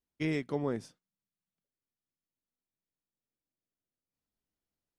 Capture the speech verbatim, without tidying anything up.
¿Qué, cómo es?